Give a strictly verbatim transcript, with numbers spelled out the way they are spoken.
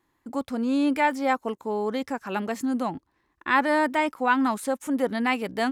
गथ'नि गाज्रि आखलखौ रैखा खालामगासिनो दं आरो दायखौ आंनावसो फुन्देरनो नागिरदों।